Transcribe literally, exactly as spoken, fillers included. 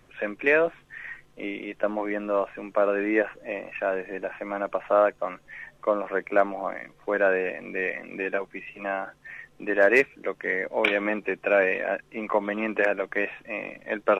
empleados, y, y estamos viendo hace un par de días, eh, ya desde la semana pasada, con, con los reclamos eh, fuera de, de, de la oficina del AREF, lo que obviamente trae inconvenientes a lo que es eh, el personal